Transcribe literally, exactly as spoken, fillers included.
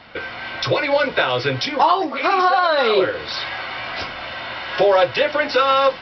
twenty-one thousand two hundred eighty-seven dollars. Oh, for a difference of